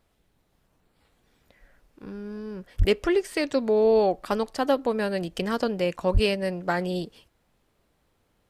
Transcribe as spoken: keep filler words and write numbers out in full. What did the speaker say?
음, 넷플릭스에도 뭐 간혹 찾아보면은 있긴 하던데 거기에는 많이